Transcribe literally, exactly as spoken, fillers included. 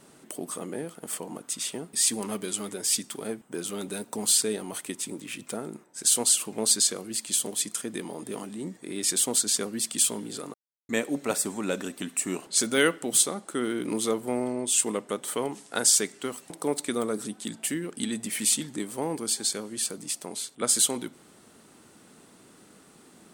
programmeur, informaticien. Si on a besoin d'un site web, besoin d'un conseil en marketing digital, ce sont souvent ces services qui sont aussi très demandés en ligne et ce sont ces services qui sont mis en avant. Mais où placez-vous l'agriculture? C'est d'ailleurs pour ça que nous avons sur la plateforme un secteur. Compte que dans l'agriculture, il est difficile de vendre ces services à distance. Là, ce sont de